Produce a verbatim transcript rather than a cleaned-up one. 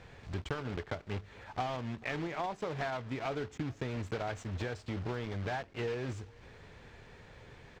determined to cut me. Um, and we also have the other two things that I suggest you bring, and that is